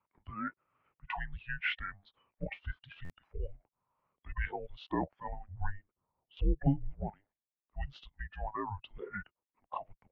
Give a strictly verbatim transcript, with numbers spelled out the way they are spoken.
There, between the huge stems, not fifty feet before them, they beheld a stout fellow in green, sore blown with running, who instantly drew an arrow to the head and covered them.